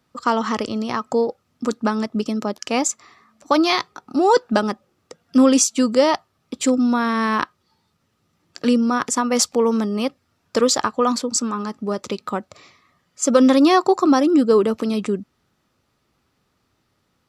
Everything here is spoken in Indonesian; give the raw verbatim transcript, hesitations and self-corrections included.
kalau hari ini aku mood banget bikin podcast. Pokoknya mood banget. Nulis juga cuma lima sampai sepuluh menit, terus aku langsung semangat buat record. Sebenarnya aku kemarin juga udah punya judul